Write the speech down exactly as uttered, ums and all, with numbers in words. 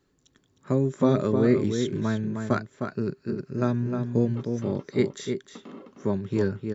How Far away is Man Fatt Lam Home For Aged from here?